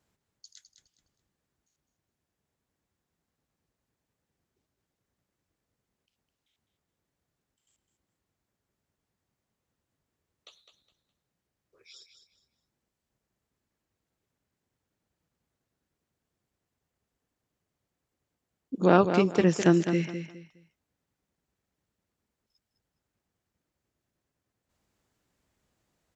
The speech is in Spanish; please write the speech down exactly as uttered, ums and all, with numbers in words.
Guau, qué interesante.